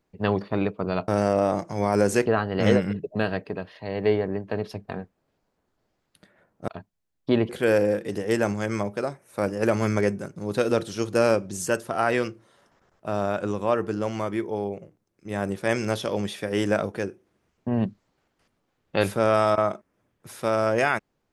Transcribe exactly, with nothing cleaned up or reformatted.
ناوي تخلف ولا لا؟ آه هو على احكي كده ذكر. عن العيله اللي في دماغك كده الخياليه اللي انت نفسك تعملها. احكي لي كده. ذكر العيلة مهمة وكده، فالعيلة مهمة جدا، وتقدر تشوف ده بالذات في أعين آه الغرب اللي هم بيبقوا يعني فاهم نشأوا مش في عيلة أو كده. امم. حلو. ف فيعني